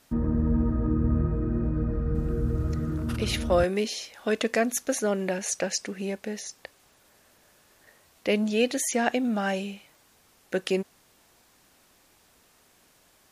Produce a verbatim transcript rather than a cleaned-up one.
Ich freue mich heute ganz besonders, dass du hier bist. Denn jedes Jahr im Mai beginnt